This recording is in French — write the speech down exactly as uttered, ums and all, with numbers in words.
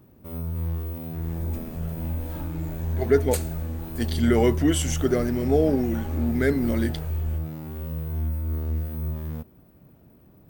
Complètement. Et qu'il le repousse jusqu'au dernier moment, ou, ou même dans les...